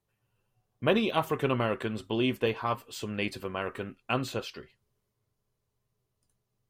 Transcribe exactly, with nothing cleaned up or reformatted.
Many African Americans believe they have some Native American ancestry.